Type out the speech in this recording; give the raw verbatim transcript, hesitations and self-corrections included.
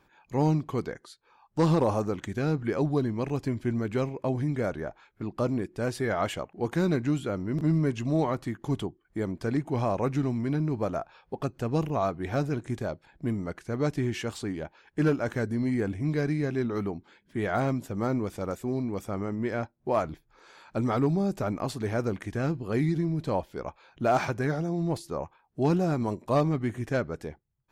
رون كودكس. ظهر هذا الكتاب لأول مرة في المجر أو هنغاريا في القرن التاسع عشر، وكان جزءا من مجموعة كتب يمتلكها رجل من النبلاء، وقد تبرع بهذا الكتاب من مكتبته الشخصية إلى الأكاديمية الهنغارية للعلوم في عام ثمان وثلاثين وثمانمائة وألف. المعلومات عن أصل هذا الكتاب غير متوفرة، لا أحد يعلم مصدره ولا من قام بكتابته.